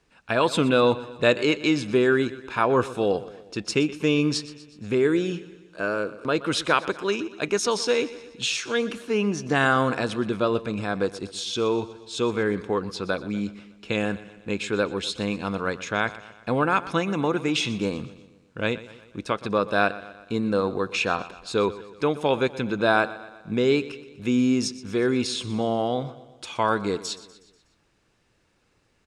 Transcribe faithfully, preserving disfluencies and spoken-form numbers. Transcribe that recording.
I also know that it is very powerful to take things very uh, microscopically, I guess I'll say, shrink things down as we're developing habits. It's so, so very important so that we can make sure that we're staying on the right track and we're not playing the motivation game, right? We talked about that in the workshop. So don't fall victim to that. Make these very small targets